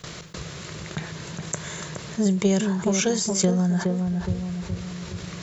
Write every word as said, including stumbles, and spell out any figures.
сбер уже сделано